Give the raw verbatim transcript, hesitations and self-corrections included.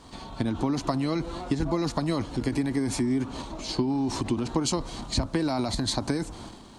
en el pueblo español, y es el pueblo español el que tiene que decidir su futuro. Es por eso que se apela a la sensatez